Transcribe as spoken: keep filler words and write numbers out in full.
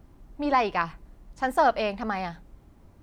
มีอะไรอีกอะฉันเสิร์ฟเองทำไมอะ